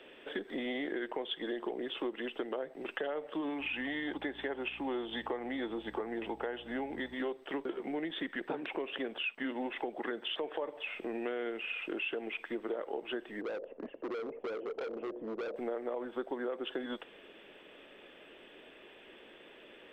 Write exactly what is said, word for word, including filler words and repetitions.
e conseguirem com isso abrir também mercados e potenciar as suas economias, as economias locais de um e de outro município. Estamos conscientes que os concorrentes são fortes, mas achamos que haverá objetividade. Esperamos que haja objetividade na análise da qualidade das candidaturas.